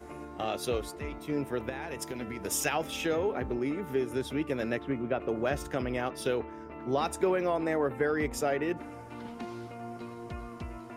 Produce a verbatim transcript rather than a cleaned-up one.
Uh, so stay tuned for that. It's going to be the South show, I believe, is this week. And then next week we got the West coming out. So lots going on there. We're very excited.